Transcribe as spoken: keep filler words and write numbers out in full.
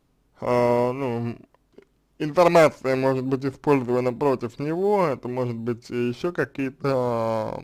э, ну, информация может быть использована против него, это может быть еще какие-то